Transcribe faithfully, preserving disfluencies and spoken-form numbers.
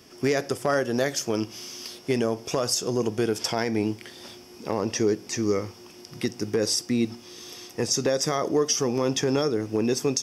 we have to fire the next one, you know, plus a little bit of timing onto it to uh, get the best speed. And so that's how it works from one to another. When this one's